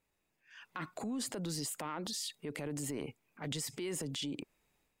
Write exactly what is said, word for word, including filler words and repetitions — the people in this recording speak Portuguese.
à custa dos estados, eu quero dizer, a despesa de